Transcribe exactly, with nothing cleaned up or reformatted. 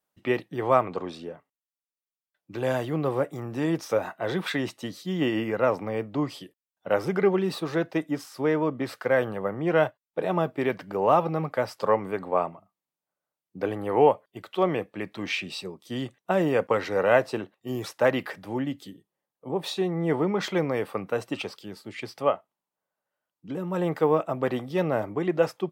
Теперь и вам, друзья. Для юного индейца ожившие стихии и разные духи разыгрывали сюжеты из своего бескрайнего мира прямо перед главным костром вигвама. Для него и Ктоми плетущий селки, Айя пожиратель и старик двуликий вовсе не вымышленные фантастические существа. Для маленького аборигена были доступны